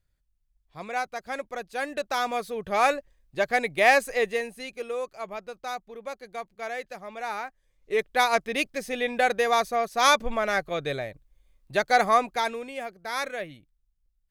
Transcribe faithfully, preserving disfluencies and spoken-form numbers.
हमरा तखन प्रचण्ड तामस उठल जखन गैस एजेंसीक लोक अभद्रतापूर्वक गप करैत हमरा एकटा अतिरिक्त सिलिंडर देबासँ साफ मना कऽ देलनि जकर हम कानूनी हकदार रही।